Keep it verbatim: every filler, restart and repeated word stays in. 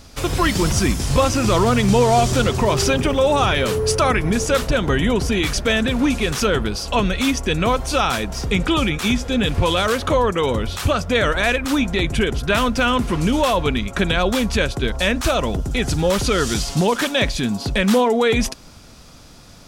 The frequency. Buses are running more often across Central Ohio. Starting this September, you'll see expanded weekend service on the east and north sides, including Eastern and Polaris corridors. Plus, there are added weekday trips downtown from New Albany, Canal Winchester, and Tuttle. It's more service, more connections, and more ways to